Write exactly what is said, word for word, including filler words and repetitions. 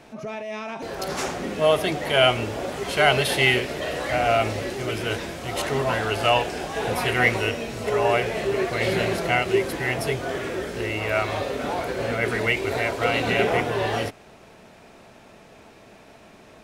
Well, I think um, Sharon this year um, it was an extraordinary result considering the drive that Queensland is currently experiencing. The um, you know, every week without rain now people are losing